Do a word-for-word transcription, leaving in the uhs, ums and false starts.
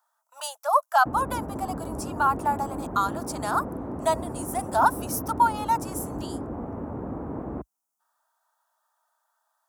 మీతో కప్బోర్డ్ ఎంపికల గురించి మాట్లాడాలనే ఆలోచన నన్ను నిజంగా విస్తుపోయేలా చేసింది.